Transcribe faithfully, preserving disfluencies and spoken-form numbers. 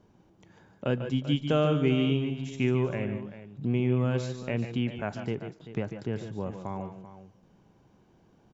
A digital weighing scale and numerous empty plastic baskets were found.